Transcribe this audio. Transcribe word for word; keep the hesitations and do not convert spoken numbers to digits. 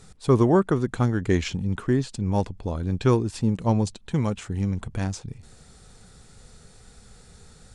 So the work of the congregation increased and multiplied until it seemed almost too much for human capacity.